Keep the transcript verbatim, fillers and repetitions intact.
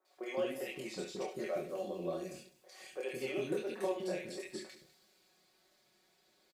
we might think he's just talking about normal life. But if you look at the context, it's